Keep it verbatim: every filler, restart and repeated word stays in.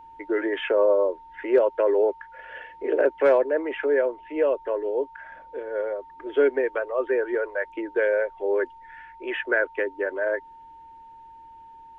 végül is a fiatalok, illetve a nem is olyan fiatalok zömében azért jönnek ide, hogy ismerkedjenek